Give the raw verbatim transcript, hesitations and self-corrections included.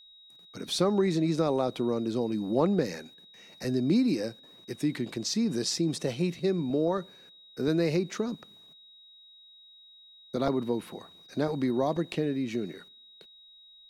But if some reason he's not allowed to run, there's only one man. And the media, if you can conceive this, seems to hate him more than they hate Trump, that I would vote for. And that would be Robert Kennedy Junior